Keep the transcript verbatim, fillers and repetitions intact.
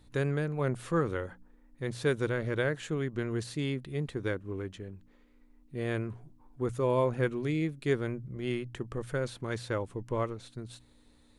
Then men went further and said that I had actually been received into that religion, and withal had leave given me to profess myself a Protestant.